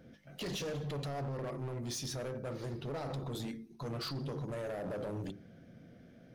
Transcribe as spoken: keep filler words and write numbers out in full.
che certo Tabor non vi si sarebbe avventurato così, conosciuto com'era da Don Vito.